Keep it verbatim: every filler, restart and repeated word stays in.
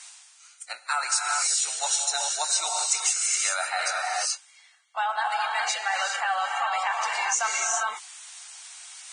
And Ali, speaking from Washington, what's your prediction for the year ahead? Well, now that you mentioned my locale, I'll probably have to do some... some